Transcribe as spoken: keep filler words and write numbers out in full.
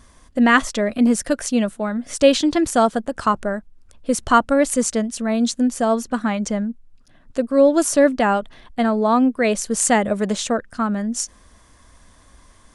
The master, in his cook's uniform, stationed himself at the copper. His pauper assistants ranged themselves behind him. The gruel was served out, and a long grace was said over the short commons.